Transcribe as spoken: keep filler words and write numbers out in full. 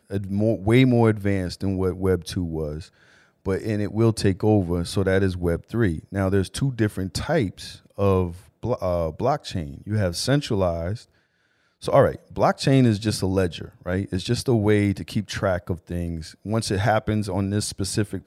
more, way more advanced than what Web two was, but and it will take over. So that is Web three. Now there's two different types of uh, blockchain. You have centralized. So all right, blockchain is just a ledger, right? It's just a way to keep track of things. Once it happens on this specific